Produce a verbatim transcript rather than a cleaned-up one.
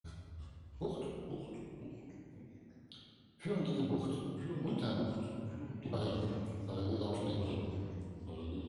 Bucht? Führen diese Bucht unter die Batterie, parallel laufende Brücken.